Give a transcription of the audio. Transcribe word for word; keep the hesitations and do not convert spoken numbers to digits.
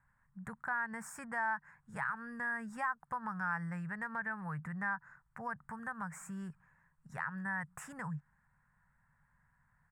ꯗꯨꯀꯥꯟ ꯑꯁꯤꯗ ꯌꯥꯝꯅ ꯌꯥꯛꯄ ꯃꯉꯥꯜ ꯂꯩꯕꯅ ꯃꯔꯝ ꯑꯣꯏꯗꯨꯅ ꯄꯣꯠ ꯄꯨꯝꯅꯃꯛꯁꯤ ꯌꯥꯝꯅ ꯊꯤꯅ ꯎꯏ꯫